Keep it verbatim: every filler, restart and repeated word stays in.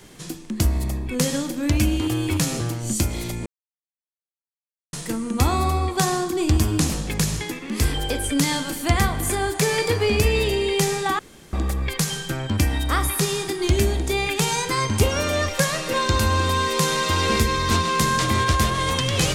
Little breeze, come over me. It's never felt so good to be alive. I see the new day in a different light.